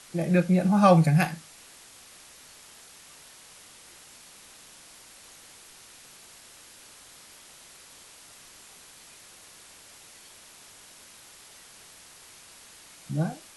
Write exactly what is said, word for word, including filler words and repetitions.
lại được nhận hoa hồng chẳng hạn. Đấy,